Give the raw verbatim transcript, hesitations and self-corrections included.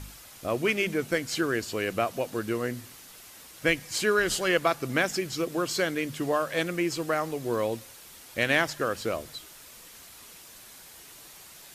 Uh, we need to think seriously about what we're doing. Think seriously about the message that we're sending to our enemies around the world, and ask ourselves,